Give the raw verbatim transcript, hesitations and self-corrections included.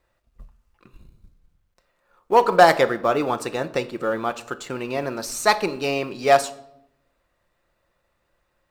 Welcome back, everybody. Once again, thank you very much for tuning in. In the second game, yes,